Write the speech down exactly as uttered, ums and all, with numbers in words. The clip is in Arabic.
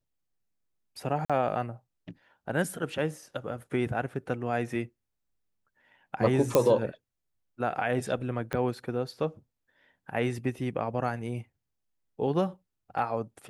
بصراحة انا انا لسه مش عايز ابقى في بيت، عارف انت اللي هو عايز ايه؟ مكوك عايز، فضائي. لا عايز قبل ما اتجوز كده يا اسطى، عايز بيتي يبقى عبارة عن ايه؟ أوضة أقعد